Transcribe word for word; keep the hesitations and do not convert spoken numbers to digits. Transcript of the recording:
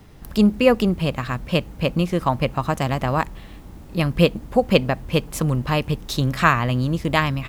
กินเปรี้ยวกินเผ็ดอะค่ะเผ็ดเผ็ดนี่คือของเผ็ดพอเข้าใจแล้วแต่ว่าอย่างเผ็ดพวกเผ็ดแบบเผ็ดสมุนไพรเผ็ดขิงข่าอะไรอย่างนี้นี่คือได้ไหม